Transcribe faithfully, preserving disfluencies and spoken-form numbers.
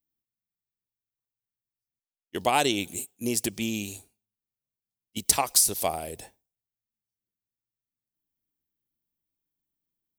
Your body needs to be detoxified.